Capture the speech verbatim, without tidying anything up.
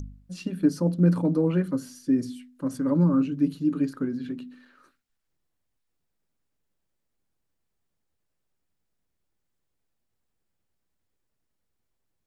et sans te mettre en danger. Enfin, c'est su- enfin, c'est vraiment un jeu d'équilibriste, quoi, les échecs.